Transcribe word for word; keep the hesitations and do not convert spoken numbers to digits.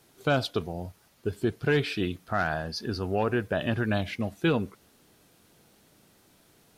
Festival, the Fipresci Prize is awarded by international film critics.